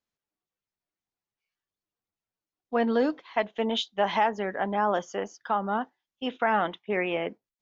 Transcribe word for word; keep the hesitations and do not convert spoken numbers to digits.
When Luke had finished the hazard analysis, he frowned.